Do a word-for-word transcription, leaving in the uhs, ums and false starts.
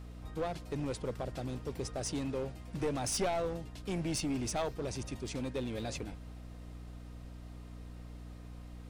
en nuestro departamento, que está siendo demasiado invisibilizado por las instituciones del nivel nacional.